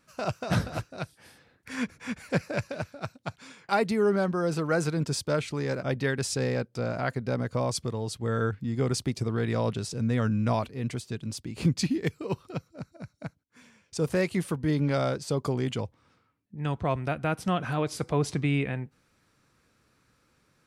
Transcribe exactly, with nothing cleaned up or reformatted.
I do remember as a resident, especially at, I dare to say, at uh, academic hospitals where you go to speak to the radiologist and they are not interested in speaking to you. So thank you for being uh, so collegial. No problem. That That's not how it's supposed to be. And